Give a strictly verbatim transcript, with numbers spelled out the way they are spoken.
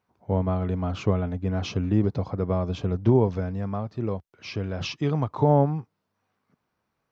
הוא אמר לי משהו על הנגינה שלי בתוך הדבר הזה של הדואו, ואני אמרתי לו שלהשאיר מקום